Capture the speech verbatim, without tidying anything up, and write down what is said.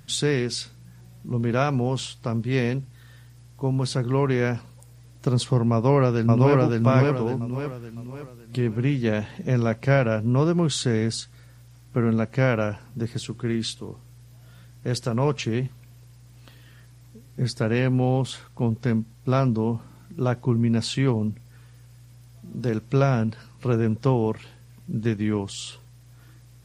seis lo miramos también como esa gloria transformadora del nuevo del pacto que brilla en la cara, no de Moisés, pero en la cara de Jesucristo. Esta noche estaremos contemplando la culminación del plan redentor de Dios.